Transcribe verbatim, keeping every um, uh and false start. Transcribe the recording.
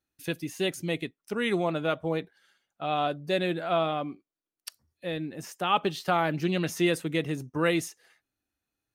fifty-six, make it three to one at that point. Uh, then it, um, in stoppage time, Junior Macias would get his brace